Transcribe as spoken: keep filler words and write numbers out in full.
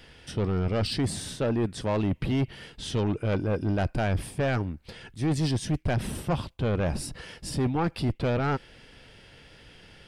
sur un rocher solide, tu vas avoir les pieds sur euh, la, la terre ferme. Dieu dit, je suis ta forteresse. C'est moi qui te rends